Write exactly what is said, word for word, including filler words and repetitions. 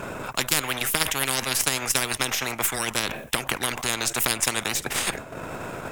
again, when you factor in all those things that I was mentioning before that don't get lumped in as defense entities,